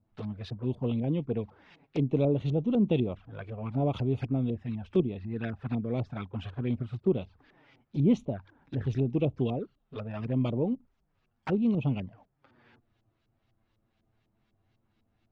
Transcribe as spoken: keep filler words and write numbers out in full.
en el que se produjo el engaño, pero entre la legislatura anterior, en la que gobernaba Javier Fernández en Asturias y era Fernando Lastra el consejero de Infraestructuras, y esta legislatura actual, la de Adrián Barbón, alguien nos ha engañado.